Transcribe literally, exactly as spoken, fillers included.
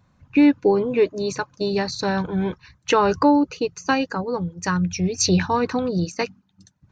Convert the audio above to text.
於本月二十二日上午在高鐵西九龍站主持開通儀式